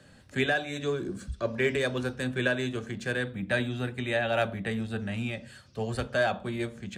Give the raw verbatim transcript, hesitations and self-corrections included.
फिलहाल ये जो अपडेट है या बोल सकते हैं फिलहाल ये जो फीचर है बीटा यूजर के लिए है। अगर आप बीटा यूजर नहीं है तो हो सकता है आपको ये फीचर